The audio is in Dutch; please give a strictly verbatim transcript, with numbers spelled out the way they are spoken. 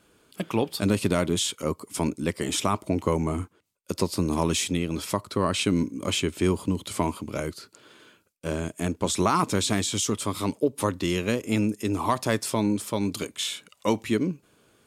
Dat klopt. En dat je daar dus ook van lekker in slaap kon komen. Tot een hallucinerende factor als je, als je veel genoeg ervan gebruikt. Uh, en pas later zijn ze een soort van gaan opwaarderen in, in hardheid van, van drugs. Opium